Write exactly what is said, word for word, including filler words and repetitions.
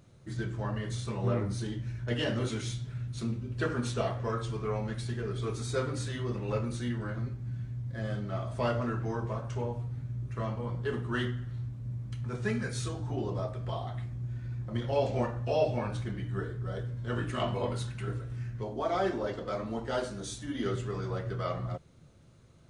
Did for me. It's just an eleven C. Again, those are some different stock parts, but they're all mixed together. So it's a seven C with an eleven C rim and uh, five hundred bore Bach twelve trombone. They have a great. The thing that's so cool about the Bach, I mean, all horn, all horns can be great, right? Every trombone is terrific. But what I like about them, what guys in the studios really liked about them,